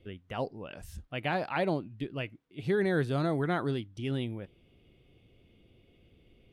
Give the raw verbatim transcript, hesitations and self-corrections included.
really dealt with. Like I, I don't do like here in Arizona, we're not really dealing with